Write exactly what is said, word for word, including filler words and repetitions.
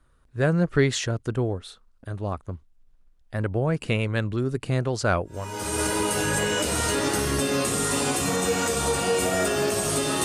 Then the priest shut the doors and locked them, and a boy came and blew the candles out one